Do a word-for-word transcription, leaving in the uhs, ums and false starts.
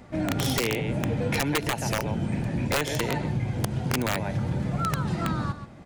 lle cymdeithasol, y lle unwaith.